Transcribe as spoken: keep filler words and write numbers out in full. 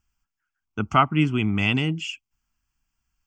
The properties we manage